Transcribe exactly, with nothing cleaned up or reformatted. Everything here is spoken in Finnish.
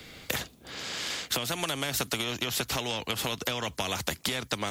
Se on semmoinen mesta, että jos et halua, jos haluat Eurooppaa lähteä kiertämään